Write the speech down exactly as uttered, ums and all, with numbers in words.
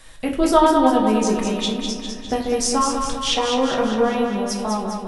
It was on one of these occasions that a soft shower of rain was falling.